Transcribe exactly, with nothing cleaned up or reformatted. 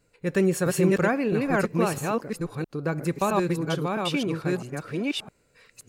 Это не совсем правильно, хоть классика. Туда, где падают лучше вообще не ходить.